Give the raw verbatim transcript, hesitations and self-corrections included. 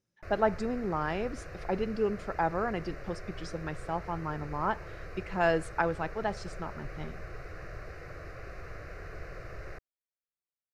But, like, doing lives, if I didn't do them forever, and I didn't post pictures of myself online a lot because I was like, well, that's just not my thing.